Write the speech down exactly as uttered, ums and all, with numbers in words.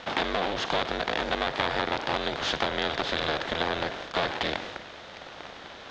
En mä usko, että ne, ei nämäkään herrat on niin sitä mieltä sillä, että kyllähän ne kaikki